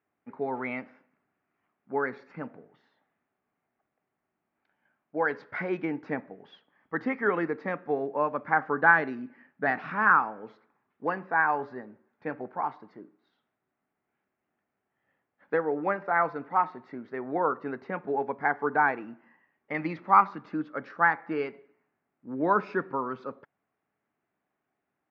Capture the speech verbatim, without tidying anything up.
in Corinth were its temples, were its pagan temples, particularly the temple of Aphrodite that housed one thousand temple prostitutes. There were one thousand prostitutes that worked in the temple of Aphrodite, and these prostitutes attracted worshipers of